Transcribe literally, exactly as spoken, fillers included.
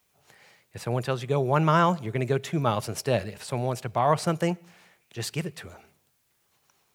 If someone tells you to go one mile, you're going to go two miles instead. If someone wants to borrow something, just give it to them.